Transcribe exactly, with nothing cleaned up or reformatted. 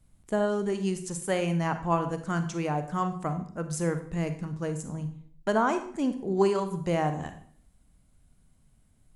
"So they used to say in that part of the country I come from," observed Peg complacently. "But I think oil's better."